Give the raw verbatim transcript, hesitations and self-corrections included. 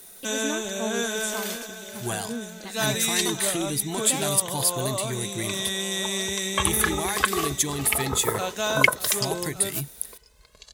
It was not always the solitude. Well, and try and include as much of that as possible into your agreement. If you are doing a joint venture with property,